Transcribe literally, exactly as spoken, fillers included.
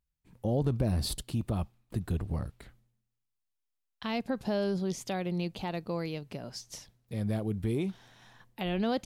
All the best. Keep up the good work. I propose we start a new category of ghosts. And that would be? I don't know what